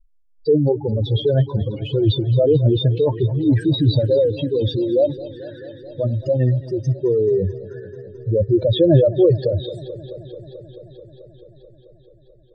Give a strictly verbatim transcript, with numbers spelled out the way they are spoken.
tengo conversaciones con profesores y secretarios, me dicen todos que es muy difícil sacar a los chicos de seguridad cuando están en este tipo de, de aplicaciones de apuestas.